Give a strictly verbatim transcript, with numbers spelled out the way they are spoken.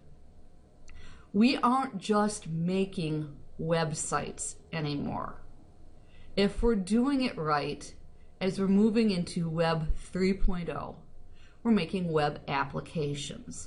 We aren't just making websites anymore. If we're doing it right, as we're moving into Web three point oh, we're making web applications.